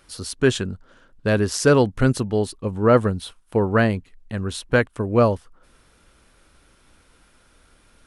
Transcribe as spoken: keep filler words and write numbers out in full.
suspicion, that is, settled principles of reverence for rank and respect for wealth,